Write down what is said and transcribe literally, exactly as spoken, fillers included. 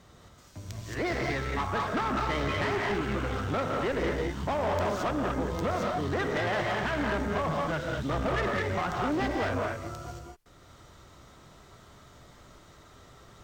This is Papa Smurf saying thank you for the Smurf Village, all the wonderful Smurfs who live there, and of course the Smurferific Cartoon Network.